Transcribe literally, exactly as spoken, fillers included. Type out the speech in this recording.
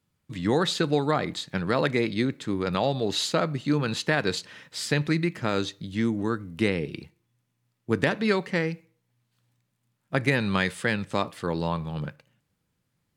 your civil rights and relegate you to an almost subhuman status simply because you were gay. Would that be okay? Again, my friend thought for a long moment.